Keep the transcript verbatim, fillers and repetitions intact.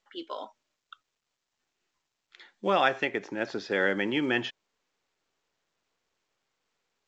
people? Well, I think it's necessary. I mean, you mentioned